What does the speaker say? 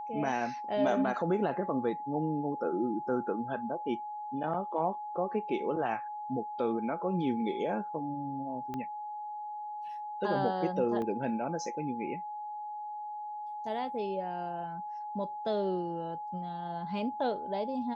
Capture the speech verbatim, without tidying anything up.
Ok. mà mà Ờ, mà không biết là cái phần việc ngôn ngôn từ từ tượng hình đó thì nó có có cái kiểu là một từ nó có nhiều nghĩa không Thu Nhật? Tức là một cái ờ, từ thật tượng hình đó nó sẽ có nhiều nghĩa. thật ra thì ờ, một từ ờ, Hán tự đấy đi ha,